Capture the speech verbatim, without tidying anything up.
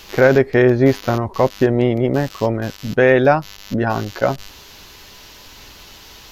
Crede che esistano coppie minime come Bela, Bianca.